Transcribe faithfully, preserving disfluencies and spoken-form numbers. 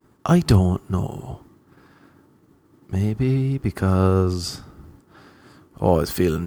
I don't know. Maybe because... Oh, I was feeling